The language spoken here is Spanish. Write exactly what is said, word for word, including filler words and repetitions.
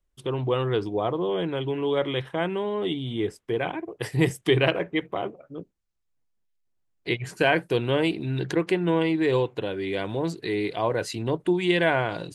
buscar un buen resguardo en algún lugar lejano y esperar, esperar a qué pasa, ¿no? Exacto, no hay, n- creo que no hay de otra, digamos. Eh, ahora, si no tuviera